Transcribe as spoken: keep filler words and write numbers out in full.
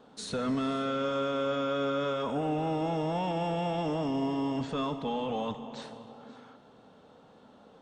سماء فطرت